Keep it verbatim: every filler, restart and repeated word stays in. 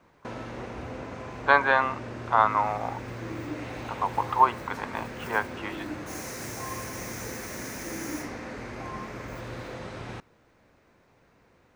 全然あのなんかこうトーイックでねきゅうひゃくきゅうじゅう